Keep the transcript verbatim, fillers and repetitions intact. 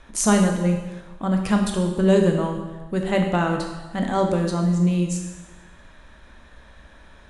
silently, on a camp stool below the knoll, with head bowed and elbows on his knees.